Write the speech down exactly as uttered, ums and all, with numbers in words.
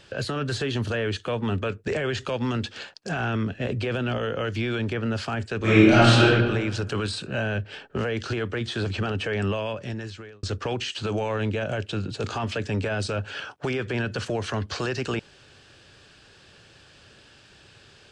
It's not a decision for the Irish government, but the Irish government, um, given our, our view and given the fact that we absolutely believe that there was uh, very clear breaches of humanitarian law in Israel's approach to the war in Ga- or to, the, to the conflict in Gaza, we have been at the forefront politically.